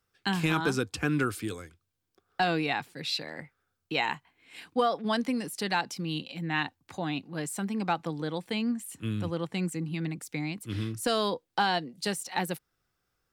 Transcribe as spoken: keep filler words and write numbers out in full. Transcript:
Uh-huh. Camp is a tender feeling. Oh, yeah, for sure. Yeah. Well, one thing that stood out to me in that point was something about the little things, mm. the little things in human experience. Mm-hmm. So um, just as a